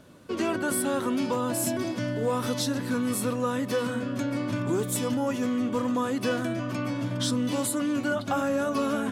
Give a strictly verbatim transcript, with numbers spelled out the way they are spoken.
Сағынбас, уақыт шіркін зырлайды, өтсем ойын бұрмайды, шын досыңды аяла.